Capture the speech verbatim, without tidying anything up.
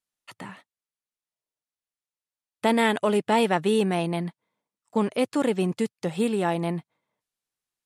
Tänään oli päivä viimeinen, kun eturivin tyttö Hiljainen